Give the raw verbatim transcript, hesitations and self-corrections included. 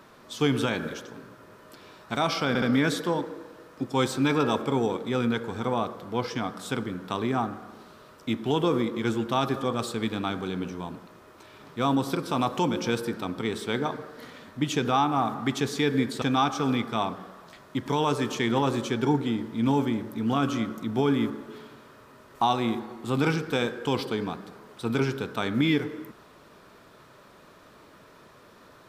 svojim zajedništvom. Raša je mjesto u kojoj se ne gleda prvo je li neko Hrvat, Bošnjak, Srbin, Talijan i plodovi i rezultati toga se vide najbolje među vama. Ja vam od srca na tome čestitam prije svega. Biće dana, biće sjednica, načelnika i prolazit će i dolazit će drugi i novi i mlađi i bolji, ali zadržite to što imate. Zadržite taj mir,